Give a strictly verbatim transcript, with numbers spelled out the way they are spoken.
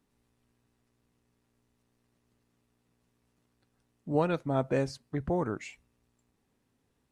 One of my best reporters.